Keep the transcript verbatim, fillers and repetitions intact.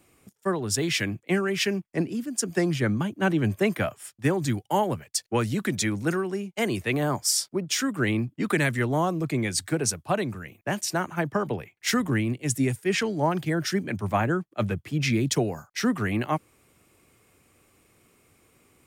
fertilization, aeration, and even some things you might not even think of. They'll do all of it, while you can do literally anything else. With TruGreen, you can have your lawn looking as good as a putting green. That's not hyperbole. TruGreen is the official lawn care treatment provider of the P G A Tour. TruGreen offers